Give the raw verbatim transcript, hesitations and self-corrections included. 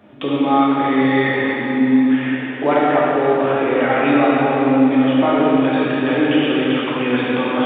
Autónoma eh, cuarta por eh, arriba por menos paro, un setenta y ocho, sobre otras comunidades autónomas